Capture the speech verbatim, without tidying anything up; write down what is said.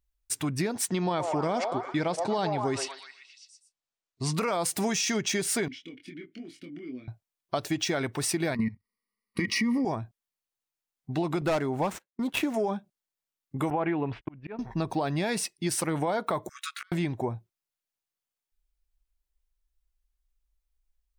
Студент, снимая фуражку и раскланиваясь. «Здравствуй, щучий сын!» «Чтоб тебе пусто было!» Отвечали поселяне. «Ты чего?» «Благодарю вас, ничего», — говорил им студент, наклоняясь и срывая какую-то травинку.